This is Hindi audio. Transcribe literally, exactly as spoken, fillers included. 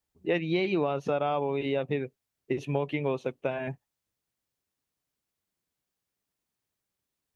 यार यही हुआ, शराब हो गई या फिर स्मोकिंग हो सकता है।